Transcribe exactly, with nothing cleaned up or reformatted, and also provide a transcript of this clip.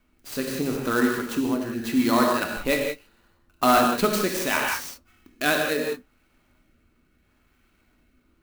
sixteen of thirty for two hundred two yards and a pick. Uh, took six sacks. Uh, it,